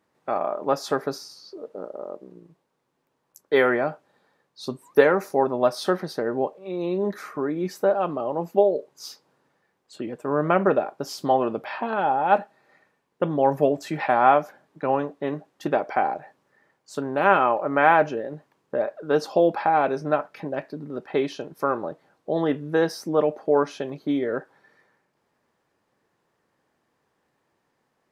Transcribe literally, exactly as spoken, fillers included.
uh, less surface um, area. So therefore, the less surface area will increase the amount of volts. So you have to remember that. The smaller the pad, the more volts you have going into that pad. So now imagine that this whole pad is not connected to the patient firmly. Only this little portion here